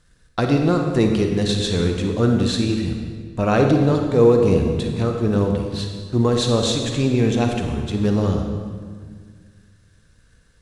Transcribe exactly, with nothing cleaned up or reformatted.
I did not think it necessary to undeceive him, but I did not go again to Count Rinaldi's, whom I saw sixteen years afterwards in Milan.